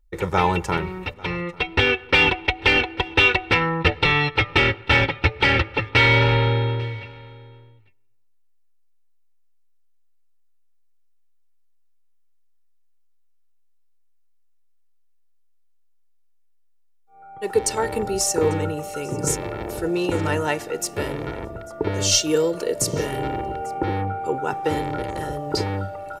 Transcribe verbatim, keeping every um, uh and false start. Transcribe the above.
Like a Valentine. A guitar can be so many things. For me, in my life, it's been a shield, it's been a weapon, and